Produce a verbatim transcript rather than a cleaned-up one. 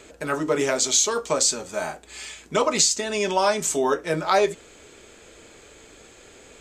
and everybody has a surplus of that. Nobody's standing in line for it, and I've